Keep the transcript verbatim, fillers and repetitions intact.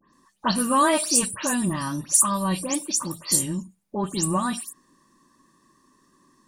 A variety of pronouns are identical to or derived